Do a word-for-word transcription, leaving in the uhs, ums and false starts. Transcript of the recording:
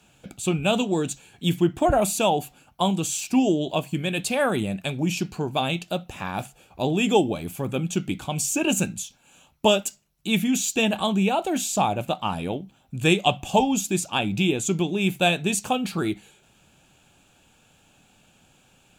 So in other words, if we put ourselves on the stool of humanitarian, and we should provide a path, a legal way for them to become citizens. But if you stand on the other side of the aisle, they oppose this idea, so believe that this country